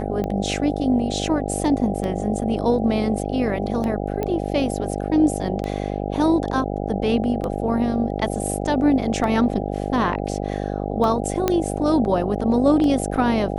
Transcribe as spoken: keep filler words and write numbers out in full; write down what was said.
who had been shrieking these short sentences into the old man's ear until her pretty face was crimsoned, held up the baby before him as a stubborn and triumphant fact, while Tilly Slowboy, with a melodious cry of